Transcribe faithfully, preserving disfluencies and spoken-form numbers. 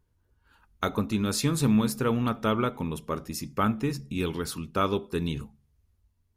A continuación se muestra una tabla con los participantes y el resultado obtenido.